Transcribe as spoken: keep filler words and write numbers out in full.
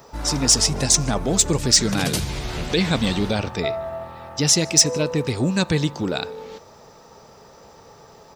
Si necesitas una voz profesional, déjame ayudarte. Ya sea que se trate de una película,